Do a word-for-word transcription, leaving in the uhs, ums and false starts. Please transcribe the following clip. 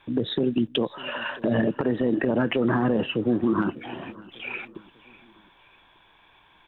sarebbe servito eh, per esempio a ragionare su una